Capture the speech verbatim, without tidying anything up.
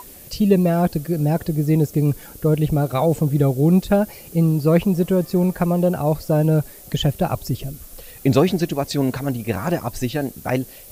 volatile Märkte, Märkte gesehen, es ging deutlich mal rauf und wieder runter. In solchen Situationen kann man dann auch seine Geschäfte absichern. In solchen Situationen kann man die gerade absichern, weil